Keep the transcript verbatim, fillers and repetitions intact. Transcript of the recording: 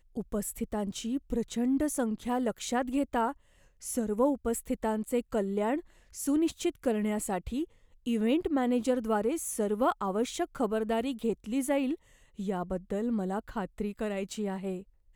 उपस्थितांची प्रचंड संख्या लक्षात घेता, सर्व उपस्थितांचे कल्याण सुनिश्चित करण्यासाठी इव्हेंट मॅनेजरद्वारे सर्व आवश्यक खबरदारी घेतली जाईल याबद्दल मला खात्री करायची आहे.